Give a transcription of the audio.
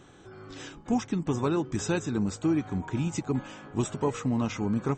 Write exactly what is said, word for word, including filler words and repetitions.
Пушкин позволял писателям, историкам, критикам, выступавшим у нашего микрофона,